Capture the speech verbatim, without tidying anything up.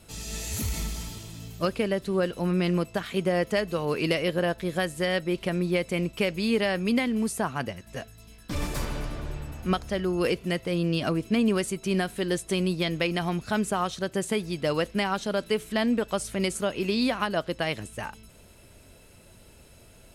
وكالة الأمم المتحدة تدعو إلى إغراق غزة بكمية كبيرة من المساعدات. مقتل اثنتين أو اثنين وستين فلسطينيا بينهم خمس عشرة سيدة واثني عشر طفلا بقصف إسرائيلي على قطاع غزة.